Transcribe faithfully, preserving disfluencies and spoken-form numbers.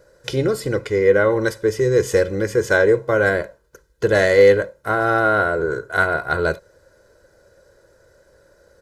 Kino, sino que era una especie de ser necesario para traer al- a, a la